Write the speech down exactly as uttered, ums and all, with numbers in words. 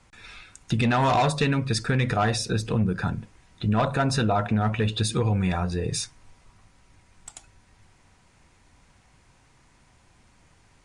Die genaue Ausdehnung des Königreichs ist unbekannt, die Nordgrenze lag nördlich des Urmia-Sees.